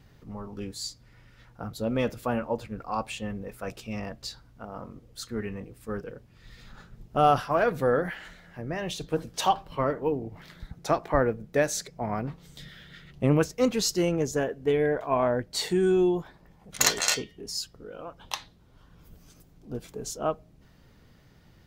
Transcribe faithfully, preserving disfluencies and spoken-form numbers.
more loose. Um, so I may have to find an alternate option if I can't um, screw it in any further. Uh, however, I managed to put the top part, whoa, top part of the desk on. And what's interesting is that there are two, if I take this screw out, lift this up,